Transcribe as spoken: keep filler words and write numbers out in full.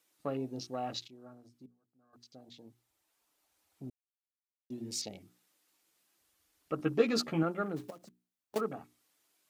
play this last year on his deal with no extension. Do the same. But the biggest conundrum is what to do quarterback.